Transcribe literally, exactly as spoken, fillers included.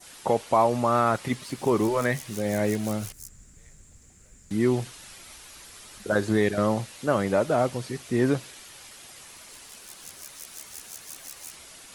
copar uma tríplice coroa, né? Ganhar aí uma Rio, Brasileirão. Não, ainda dá, com certeza.